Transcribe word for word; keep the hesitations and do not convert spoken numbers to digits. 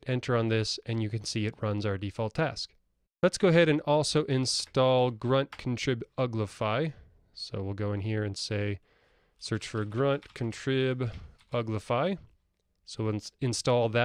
enter on this, and you can see it runs our default task. Let's go ahead and also install grunt contrib uglify. So we'll go in here and say, search for grunt contrib uglify. So let's install that.